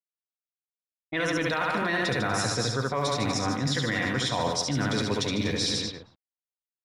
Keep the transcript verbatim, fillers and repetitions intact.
And as we document the processes for postings on Instagram results in noticeable changes.